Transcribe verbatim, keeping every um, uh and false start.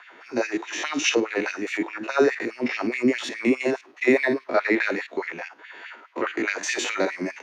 la discusión sobre las dificultades que muchos niños y niñas tienen para ir a la escuela, porque el acceso a la alimentación